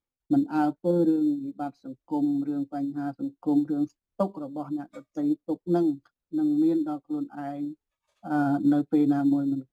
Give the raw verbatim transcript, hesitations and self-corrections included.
mình ao phơi rương bạc sừng cung rương bánh hà sừng cung rương tốc rồi bỏ nhặt tây tốc nâng nâng miên đo luôn ai nơi pe nào môi mình